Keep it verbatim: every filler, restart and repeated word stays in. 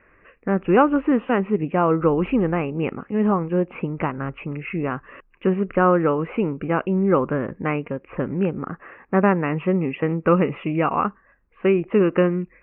那主要就是算是比较柔性的那一面嘛，因为通常就是情感啊、情绪啊，就是比较柔性、比较阴柔的那一个层面嘛。那当然男生女生都很需要啊，所以这个跟